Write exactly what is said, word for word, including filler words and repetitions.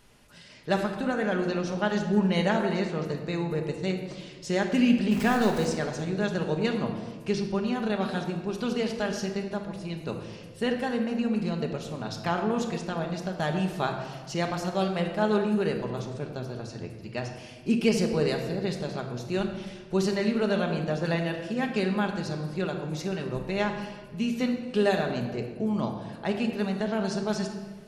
La factura de la luz de los hogares vulnerables, los del P V P C, se ha triplicado pese a las ayudas del Gobierno, que suponían rebajas de impuestos de hasta el setenta por ciento. Cerca de medio millón de personas. Carlos, que estaba en esta tarifa, se ha pasado al mercado libre por las ofertas de las eléctricas. ¿Y qué se puede hacer? Esta es la cuestión. Pues en el libro de herramientas de la energía, que el martes anunció la Comisión Europea, dicen claramente, uno, hay que incrementar las reservas